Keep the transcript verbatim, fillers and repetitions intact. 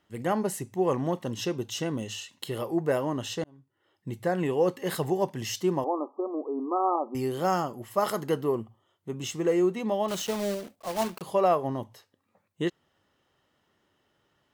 וגם בסיפור על מות אנשי בית שמש, כי ראו בארון השם, ניתן לראות איך עבור הפלישתים ארון השם הוא אימה ויראה ופחד גדול, ובשביל היהודים ארון השם הוא ארון ככל הארונות.